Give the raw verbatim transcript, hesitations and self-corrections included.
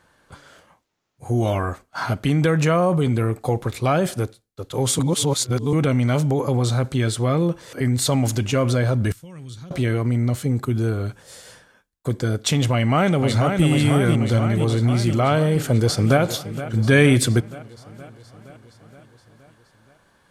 who are happy in their job, in their corporate life. That that also goes that good. I mean, I've bo- I was happy as well in some of the jobs I had before. I was happy. I mean, nothing could uh, could uh, change my mind. I was my happy, mind, I was happy and then it was an easy life, and this and that. Today, it's a bit.